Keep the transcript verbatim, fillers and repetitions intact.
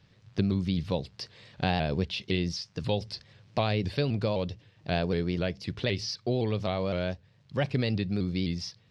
the movie Vault, uh, which is the vault by the Film God, uh, where we like to place all of our recommended movies